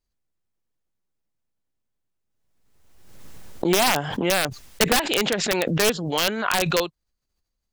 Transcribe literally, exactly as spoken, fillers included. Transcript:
Yeah, yeah. It's actually interesting. There's one I go